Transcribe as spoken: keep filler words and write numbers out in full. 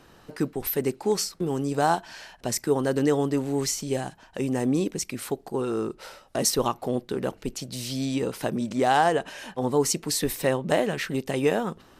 Que pour faire des courses, mais on y va parce qu'on a donné rendez-vous aussi à, à une amie, parce qu'il faut qu'elle se raconte leur petite vie familiale. On va aussi pour se faire belle chez les tailleurs.